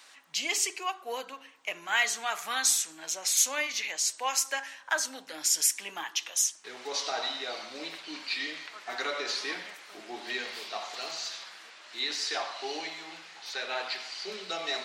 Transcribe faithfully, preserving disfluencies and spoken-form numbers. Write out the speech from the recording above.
disse que o acordo é mais um avanço nas ações de resposta às mudanças climáticas. Eu gostaria muito de agradecer o governo da França. Esse apoio será de fundamental